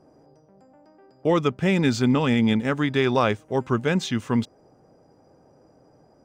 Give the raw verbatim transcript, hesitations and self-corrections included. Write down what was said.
Or the pain is annoying in everyday life or prevents you from